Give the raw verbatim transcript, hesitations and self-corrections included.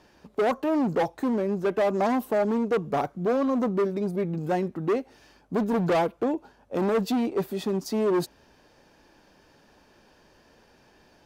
important documents that are now forming the backbone of the buildings we design today with regard to energy efficiency.